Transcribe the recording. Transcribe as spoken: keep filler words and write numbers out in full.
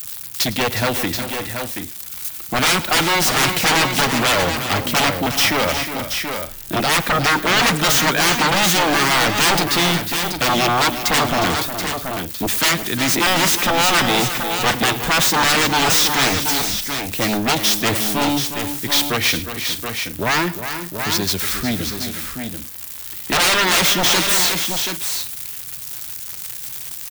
to get healthy. To get healthy. Without others, I cannot get well. I cannot mature. And I can do all of this without losing my identity and unique temperament. In fact, it is in this community that my personality and strength can reach their full expression. Why? Because there's a freedom. In our relationships,